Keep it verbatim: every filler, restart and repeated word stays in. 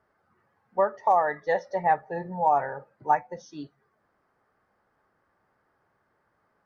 Worked hard just to have food and water, like the sheep.